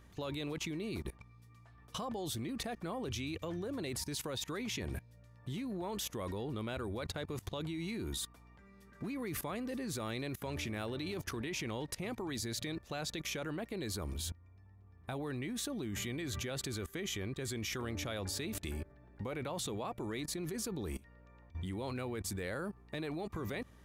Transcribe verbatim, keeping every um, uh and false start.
Plug in what you need. Hubble's new technology eliminates this frustration. You won't struggle no matter what type of plug you use. We refined the design and functionality of traditional tamper-resistant plastic shutter mechanisms. Our new solution is just as efficient as ensuring child safety, but it also operates invisibly. You won't know it's there, and it won't prevent